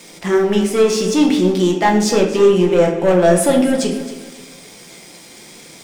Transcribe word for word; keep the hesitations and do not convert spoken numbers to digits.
唐明说习近平其当时对于美国的选举